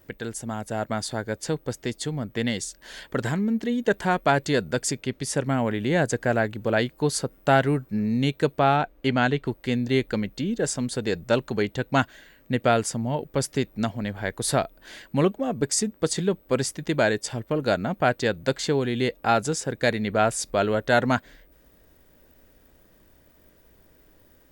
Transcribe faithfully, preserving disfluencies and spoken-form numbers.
Capital समाचारमा स्वागत छ। उपस्थित छु म दिनेश। प्रधानमन्त्री तथा पार्टी अध्यक्ष केपी शर्मा ओलीले आजका लागि बोलाएको सत्तारूढ नेकपा एमालेको केन्द्रीय कमिटी र संसदीय दलको बैठकमा नेपालसम्म उपस्थित नहुने भएको छ। मुलुकमा विकसित पछिल्लो परिस्थितिबारे छलफल गर्न पार्टी अध्यक्ष ओलीले आज सरकारी निवास बालुवाटारमा